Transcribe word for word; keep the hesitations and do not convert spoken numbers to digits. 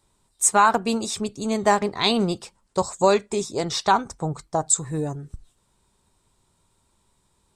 Zwar bin ich mit Ihnen darin einig, doch wollte ich Ihren Standpunkt dazu hören.